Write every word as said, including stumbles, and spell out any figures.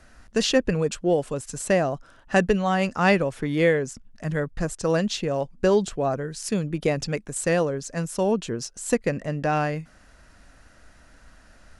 The ship in which Wolfe was to sail had been lying idle for years, and her pestilential bilge water soon began to make the sailors and soldiers sicken and die.